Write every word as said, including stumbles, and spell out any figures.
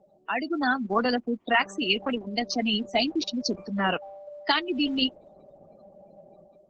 అడుగున గోడలకు ట్రాక్స్ ఏర్పడి ఉండొచ్చని సైంటిస్టులు చెబుతున్నారు. కానీ దీన్ని